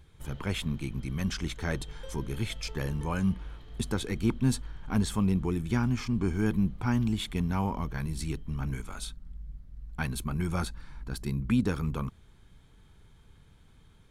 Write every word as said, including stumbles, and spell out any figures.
Verbrechen gegen die Menschlichkeit vor Gericht stellen wollen, ist das Ergebnis eines von den bolivianischen Behörden peinlich genau organisierten Manövers. Eines Manövers, das den biederen Don